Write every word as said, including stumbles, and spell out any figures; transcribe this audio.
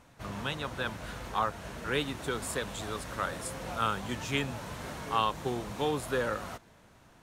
Many of them are ready to accept Jesus Christ. Uh, Eugene, uh, who goes there